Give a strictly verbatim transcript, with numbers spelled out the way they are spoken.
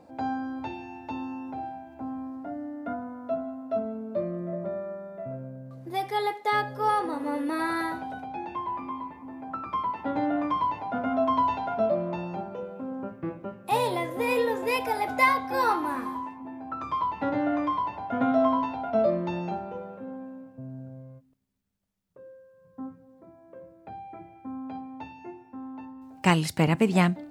Δέκα λεπτά ακόμα, μαμά. Έλα, θέλω δέκα λεπτά ακόμα. Καλησπέρα, παιδιά.